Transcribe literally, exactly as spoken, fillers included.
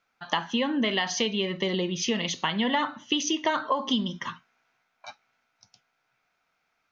Adaptación de la serie de televisión española Física o Química.